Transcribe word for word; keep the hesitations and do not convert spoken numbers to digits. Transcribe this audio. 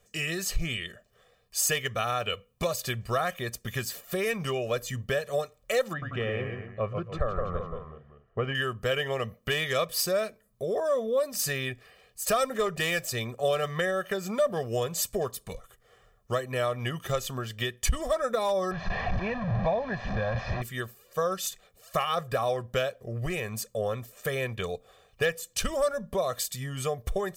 is here. Say goodbye to busted brackets because FanDuel lets you bet on every game of the tournament. Whether you're betting on a big upset or a one seed, it's time to go dancing on America's number one sportsbook. Right now, new customers get two hundred dollars in bonus bets if your first five dollars bet wins on FanDuel. That's two hundred bucks to use on points